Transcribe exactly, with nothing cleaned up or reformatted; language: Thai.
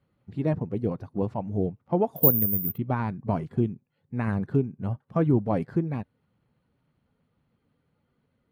ที่ได้ผลประโยชน์จาก work from home เพราะว่าคนเนี่ยมันอยู่ที่บ้านบ่อยขึ้นนานขึ้นเนาะพออยู่บ่อยขึ้นนาน